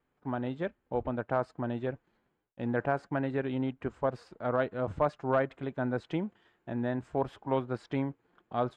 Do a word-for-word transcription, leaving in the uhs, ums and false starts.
manager. Open the task manager. In the task manager, you need to first uh, right uh, first right click on the stream, and then force close the stream. Also